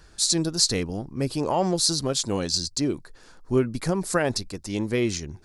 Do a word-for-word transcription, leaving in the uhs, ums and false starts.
into the stable, making almost as much noise as Duke, who had become frantic at the invasion.